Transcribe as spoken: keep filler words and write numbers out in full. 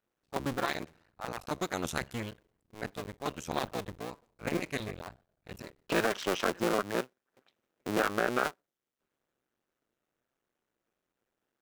Kobe Bryant, αλλά αυτό που έκανε ο Σακίλ με το δικό του σωματότυπο δεν είναι και λίγα. Έτσι. Κοίταξε, ο Σακίλ Ονίλ για μένα